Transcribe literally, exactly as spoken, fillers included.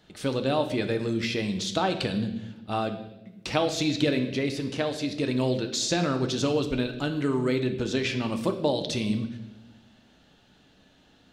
Philadelphia, they lose Shane Steichen. Uh, Kelsey's getting, Jason Kelsey's getting old at center, which has always been an underrated position on a football team.